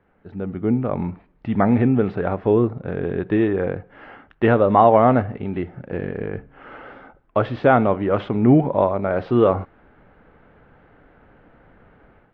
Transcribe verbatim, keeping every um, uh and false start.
Den begyndte om de mange henvendelser, jeg har fået. Øh, det, øh, det har været meget rørende egentlig. Øh, også især når vi også som nu, og når jeg sidder